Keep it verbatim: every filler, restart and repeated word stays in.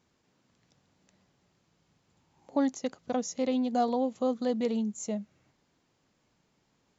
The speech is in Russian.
мультик про сиреноголового в лабиринте